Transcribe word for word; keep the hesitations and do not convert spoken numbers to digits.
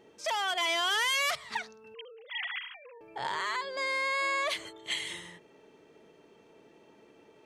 しょうがよあれ